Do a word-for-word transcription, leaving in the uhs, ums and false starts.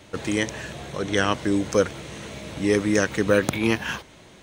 आती हैं और यहाँ पे ऊपर ये भी आके बैठ गई हैं।